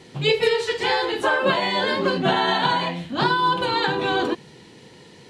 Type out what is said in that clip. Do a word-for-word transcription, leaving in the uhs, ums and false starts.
If you should tell me farewell and goodbye,